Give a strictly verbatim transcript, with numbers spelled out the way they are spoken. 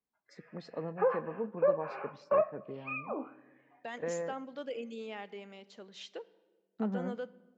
Çıkmış Adana kebabı burada başka bir şey tabii yani. Ben Eee İstanbul'da da en iyi yerde yemeye çalıştım. Hı hı. Adana'da